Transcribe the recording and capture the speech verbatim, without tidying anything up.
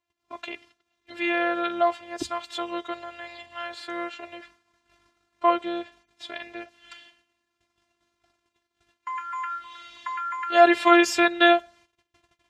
Okay. Wir laufen jetzt noch zurück und dann denke ich mal, ist sogar schon die Folge zu Ende. Ja, die Folge ist zu Ende.